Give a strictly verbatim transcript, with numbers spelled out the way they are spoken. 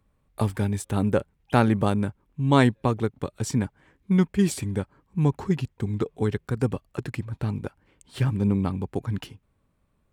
ꯑꯐꯒꯥꯅꯤꯁꯇꯥꯟꯗ ꯇꯥꯂꯤꯕꯥꯟꯅ ꯃꯥꯏ ꯄꯥꯛꯂꯛꯄ ꯑꯁꯤꯅ ꯅꯨꯄꯤꯁꯤꯡꯗ ꯃꯈꯣꯏꯒꯤ ꯇꯨꯡꯗ ꯑꯣꯏꯔꯛꯀꯗꯕ ꯑꯗꯨꯒꯤ ꯃꯇꯥꯡꯗ ꯌꯥꯝꯅ ꯅꯨꯡꯅꯥꯡꯕ ꯄꯣꯛꯍꯟꯈꯤ꯫